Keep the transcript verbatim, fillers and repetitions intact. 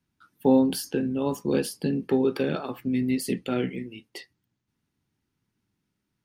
Forms the northwestern border of municipal unit.